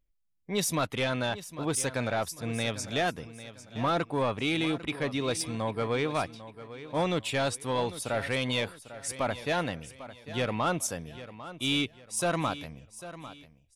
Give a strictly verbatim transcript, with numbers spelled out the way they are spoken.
Несмотря на высоконравственные взгляды, Марку Аврелию приходилось много воевать. Он участвовал в сражениях с парфянами, германцами и сарматами.